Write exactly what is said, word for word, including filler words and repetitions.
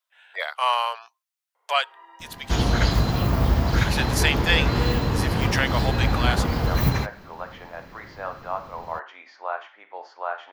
Yeah. Um, but it's because he said the same thing as if you drank a whole big glass of water. Collection at freesound dot org slash people slash